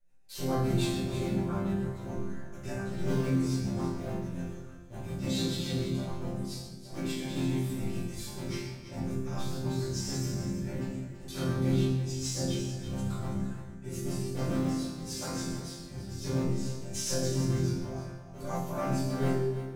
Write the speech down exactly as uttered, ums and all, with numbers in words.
So our nation became around every corner, adapted to legacy and not one together. When conditions change our homes, our strategic thinking is crucial, and with obstacles consistently varying, determination is essential to overcome. It's this ability, decisiveness, resilience, and sense of reason why our fight is great.